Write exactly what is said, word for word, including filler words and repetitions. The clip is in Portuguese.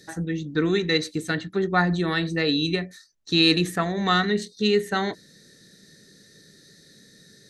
dos druidas, que são tipo os guardiões da ilha, que eles são humanos que são